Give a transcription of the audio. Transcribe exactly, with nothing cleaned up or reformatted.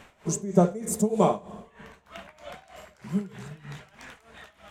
Gespielt hat Nils Thoma.